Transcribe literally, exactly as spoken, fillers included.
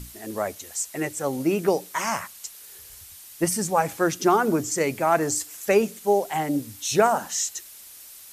and righteous. And it's a legal act. This is why First John would say God is faithful and just